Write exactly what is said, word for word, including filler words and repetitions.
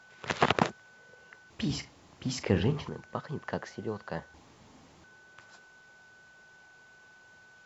Пись... Писька женщины пахнет как селедка.